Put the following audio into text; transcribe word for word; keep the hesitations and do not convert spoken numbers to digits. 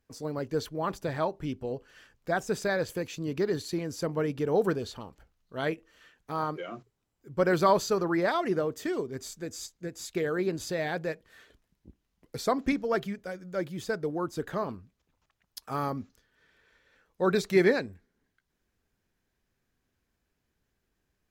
counseling like this wants to help people. That's the satisfaction you get, is seeing somebody get over this hump, right? Um, yeah. But there's also the reality, though, too, that's that's that's scary and sad, that some people, like you like you said, the word succumb, um, or just give in.